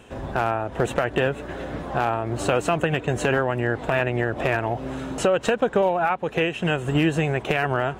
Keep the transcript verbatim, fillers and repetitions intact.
uh, perspective. Um, so something to consider when you're planning your panel. So a typical application of using the camera